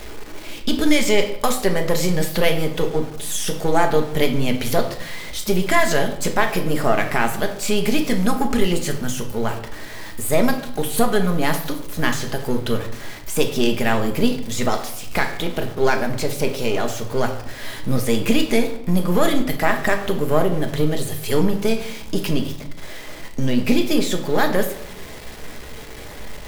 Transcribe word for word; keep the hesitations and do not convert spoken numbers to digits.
И понеже още ме държи настроението от шоколада от предния епизод, ще ви кажа, че пак едни хора казват, че игрите много приличат на шоколад. Вземат особено място в нашата култура. Всеки е играл игри в живота си, както и предполагам, че всеки е ял шоколад. Но за игрите не говорим така, както говорим, например, за филмите и книгите. Но игрите и шоколада